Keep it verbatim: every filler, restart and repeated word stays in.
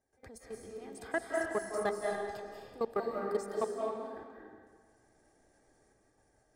Pursue advanced harpsichord that can Hilbert Gustavus.